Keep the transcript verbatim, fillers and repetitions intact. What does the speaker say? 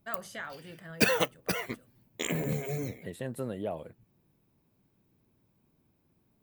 那我下午就可以看到一九八九。哎，现在真的要哎。